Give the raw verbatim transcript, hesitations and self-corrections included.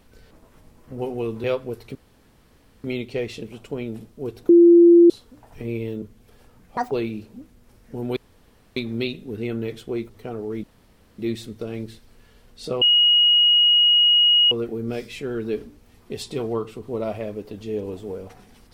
What will help with the communications between with the and hopefully when we We meet with him next week, kind of redo some things so that we make sure that it still works with what I have at the jail as well.